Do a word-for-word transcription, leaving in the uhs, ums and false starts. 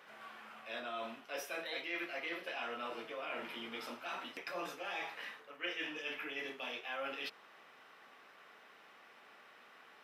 And um, I sent, I gave it, I gave it to Aaron. I was like, yo, Aaron, can you make some copies? It comes back, written and created by Aaron.